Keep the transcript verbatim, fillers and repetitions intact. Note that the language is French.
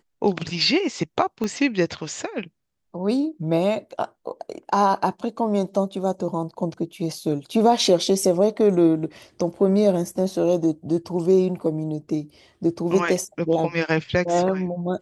Obligé, c'est pas possible d'être seul. Oui, mais a- a- après combien de temps tu vas te rendre compte que tu es seul? Tu vas chercher, c'est vrai que le, le- ton premier instinct serait de, de trouver une communauté, de trouver tes Ouais, le semblables. premier À réflexe, un ouais. moment,